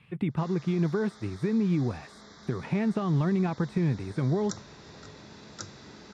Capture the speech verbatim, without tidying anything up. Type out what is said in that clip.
fifty public universities in the U S through hands-on learning opportunities and world